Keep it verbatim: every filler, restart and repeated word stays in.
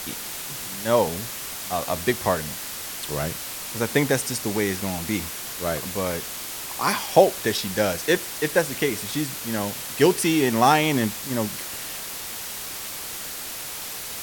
no, a, a big part of me. Right. Because I think that's just the way it's going to be. Right. But I hope that she does. If if that's the case, if she's, you know, guilty and lying and, you know,